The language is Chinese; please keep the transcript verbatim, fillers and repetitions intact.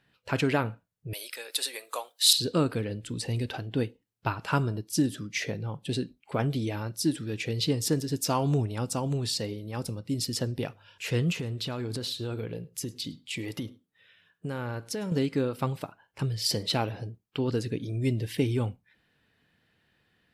他就让每一个就是员工十二个人组成一个团队，把他们的自主权哦，就是管理啊自主的权限，甚至是招募，你要招募谁，你要怎么定时程表，全权交由这十二个人自己决定。那这样的一个方法，他们省下了很多的这个营运的费用。